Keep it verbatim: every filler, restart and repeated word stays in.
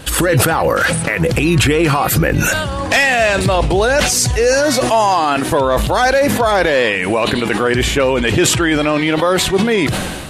Fred Faour and A J Hoffman. And the Blitz is on for a Friday Friday. Welcome to the greatest show in the history of the known universe with me,